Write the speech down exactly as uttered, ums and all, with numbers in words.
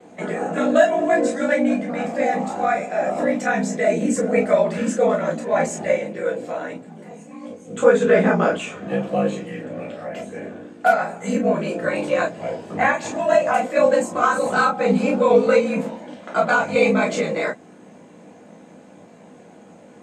The little ones really need to be fed twice, uh, three times a day. He's a week old. He's going on twice a day and doing fine. Twice a day, how much? And twice a year. Uh, he won't eat grain yet. Actually, I fill this bottle up and he will leave about yay much in there.